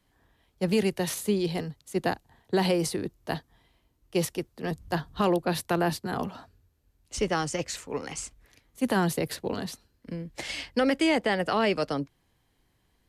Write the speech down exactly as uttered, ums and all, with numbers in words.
ja viritä siihen sitä läheisyyttä, keskittynyttä, halukasta läsnäoloa. Sitä on sexfulness. Sitä on sexfulness. Mm. No me tiedetään, että aivot on